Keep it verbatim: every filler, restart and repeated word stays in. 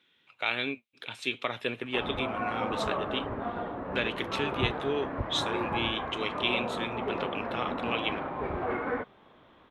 kalian kasih perhatian ke dia tuh gimana. Bisa jadi dari kecil dia itu sering dicuekin, sering dibentak-bentak atau lagi gimana.